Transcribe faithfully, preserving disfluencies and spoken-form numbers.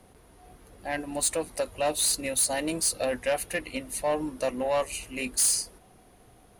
And most of the club's new signings were drafted in from the lower leagues.